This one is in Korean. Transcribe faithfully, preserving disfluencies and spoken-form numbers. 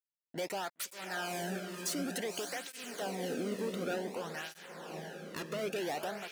내가 아프거나 친구들에게 따뜻한 울고 돌아오거나 아빠에게 야단 맞거나